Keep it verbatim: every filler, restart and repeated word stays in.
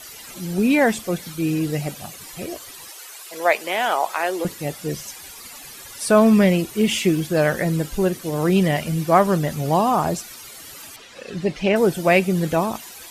we are supposed to be the head, not the tail. And right now, I look at this, so many issues that are in the political arena, in government and laws, the tail is wagging the dog.